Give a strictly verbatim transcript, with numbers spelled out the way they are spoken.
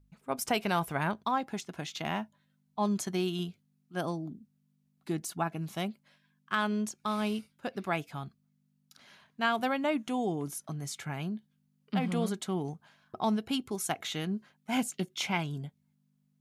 Rob's taken Arthur out. I push the pushchair onto the little goods wagon thing, and I put the brake on. Now, there are no doors on this train. No mm-hmm. doors at all. On the people section, there's a chain.